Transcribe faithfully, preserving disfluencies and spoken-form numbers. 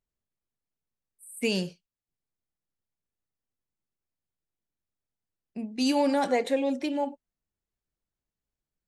Sí, vi uno, de hecho el último,